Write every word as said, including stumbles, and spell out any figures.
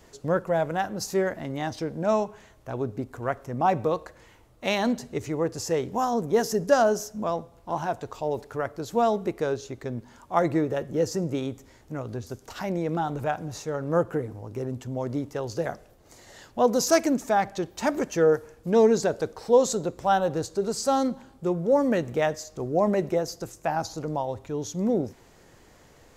Does Mercury have an atmosphere? And the answer, no, that would be correct in my book. And if you were to say, well, yes, it does, well, I'll have to call it correct as well, because you can argue that, yes, indeed, you know, there's a tiny amount of atmosphere on Mercury, and we'll get into more details there. Well, the second factor, temperature, notice that the closer the planet is to the sun, the warmer it gets, the warmer it gets, the faster the molecules move.